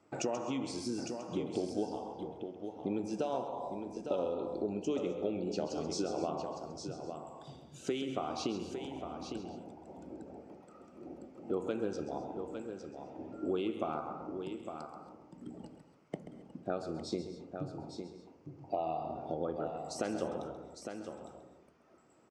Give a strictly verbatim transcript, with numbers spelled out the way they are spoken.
drug use 是有多不好，有多不好。你们知道，你们知道，呃，我们做一点公民小常识，好不好？小常识，好不好？非法性，非法性有分成什么？有分成什么？违法，违法，还有什么性？还有什么性？啊，好，我一三种，三种。